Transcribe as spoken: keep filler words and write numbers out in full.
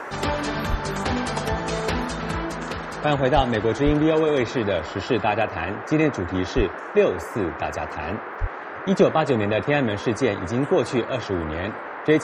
欢迎回到美国之音 V O A 卫视的时事大家谈，今天主题是六四大家谈。一九八九年的天安门事件已经过去二十五年。